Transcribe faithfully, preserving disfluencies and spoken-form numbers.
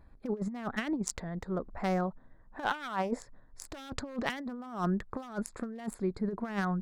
It was now Annie's turn to look pale. Her eyes, startled and alarmed, glanced from Leslie to the ground.